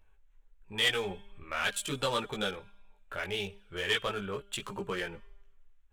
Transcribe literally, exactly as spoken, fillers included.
నేను మ్యాచ్ చూద్దాం అనుకున్నాను, కానీ వేరే పనుల్లో చిక్కుకుపోయాను.